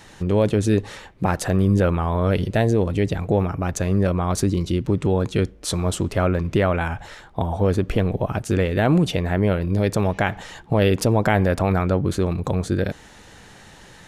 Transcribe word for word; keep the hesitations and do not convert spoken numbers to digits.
很多就是把成瘾惹毛而已，但是我就讲过嘛，把成瘾惹毛的事情其实不多，就什么薯条冷掉啦，哦，或者是骗我啊之类的，但目前还没有人会这么干，会这么干的通常都不是我们公司的人。